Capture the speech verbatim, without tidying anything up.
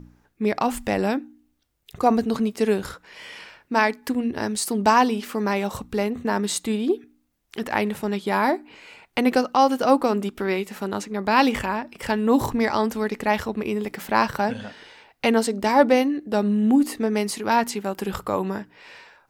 meer afbellen, kwam het nog niet terug. Maar toen um, stond Bali voor mij al gepland na mijn studie, het einde van het jaar. En ik had altijd ook al een dieper weten van, als ik naar Bali ga, ik ga nog meer antwoorden krijgen op mijn innerlijke vragen. Ja. En als ik daar ben, dan moet mijn menstruatie wel terugkomen.